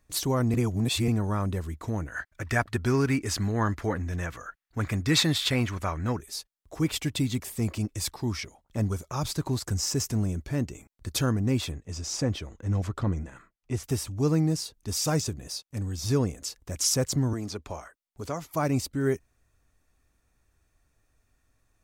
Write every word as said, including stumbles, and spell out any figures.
Seeing around every corner, adaptability is more important than ever. When conditions change without notice, quick strategic thinking is crucial. And with obstacles consistently impending, determination is essential in overcoming them. It's this willingness, decisiveness, and resilience that sets Marines apart. With our fighting spirit,